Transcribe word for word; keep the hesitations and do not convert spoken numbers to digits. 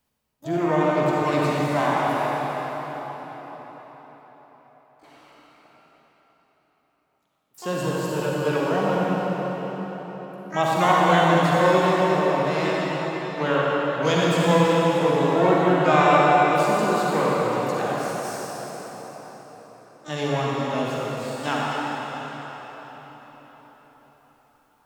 Deuteronomy twenty-two five. It says this, that, that a woman must not wear men's clothing, or a man wear women's clothing, for the Lord your God, listen to this word, detests anyone who does this. Now,